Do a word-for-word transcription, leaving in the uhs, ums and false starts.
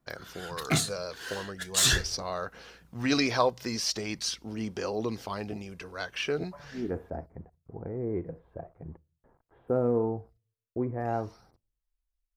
and for the former U S S R really help these states rebuild and find a new direction. Wait a second. Wait a second. So we have